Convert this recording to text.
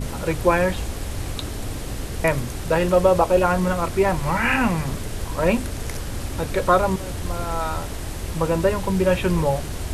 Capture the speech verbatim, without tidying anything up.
requires M. Dahil mababa, kailangan mo ng R P M. Okay? At para ma maganda yung kombinasyon mo,